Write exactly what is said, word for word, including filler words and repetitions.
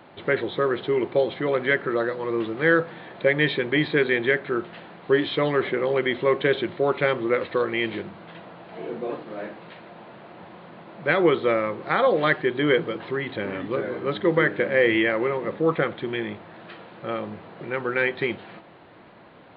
Special service tool to pulse fuel injectors. I got one of those in there. Technician B says the injector for each cylinder should only be flow tested four times without starting the engine. You're both right. That was, uh, I don't like to do it, but three times. Let, let's go back to A. Yeah, we don't, four times too many. Um, number nineteen.